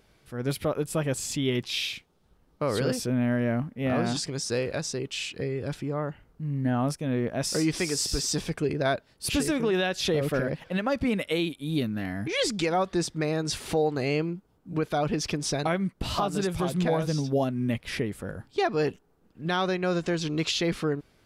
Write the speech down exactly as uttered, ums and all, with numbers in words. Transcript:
For there's pro- it's like a C H. Oh really? Sort of scenario. Yeah. I was just gonna say S H A F E R. No, I was gonna do S. Or you think it's specifically that? Specifically Schaefer? that Schaefer, okay. And it might be an A E in there. You just get out this man's full name without his consent. I'm positive there's more than one Nick Schaefer. Yeah, but now they know that there's a Nick Schaefer in